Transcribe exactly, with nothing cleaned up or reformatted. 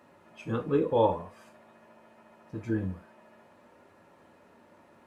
Gently off the dreamer.